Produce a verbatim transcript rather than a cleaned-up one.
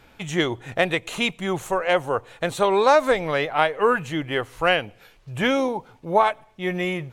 you and to keep you forever. And so lovingly, I urge you, dear friend, do what you need